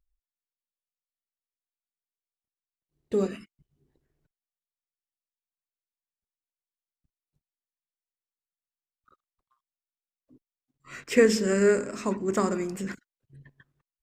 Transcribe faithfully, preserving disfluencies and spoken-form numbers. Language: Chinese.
对，确实好古早的名字。